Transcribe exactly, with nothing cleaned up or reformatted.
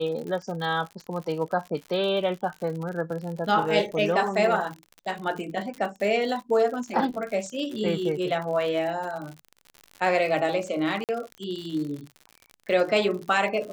la zona, pues como te digo, cafetera, el café es muy representativo No, de el, el café Colombia. va. Las matitas de café las voy a conseguir Ah, porque sí sí, y, sí, y sí. las voy a agregar al escenario y creo que hay un parque,